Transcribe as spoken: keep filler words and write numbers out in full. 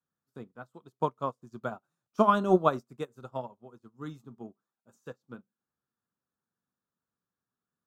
thing. That's what this podcast is about. Trying always to get to the heart of what is a reasonable assessment